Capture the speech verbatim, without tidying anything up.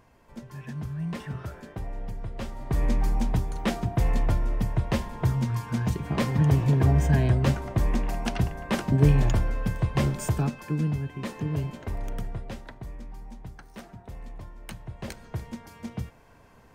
Better mind you. Oh my gosh, if I only he knows I am there, he would stop doing what he's doing.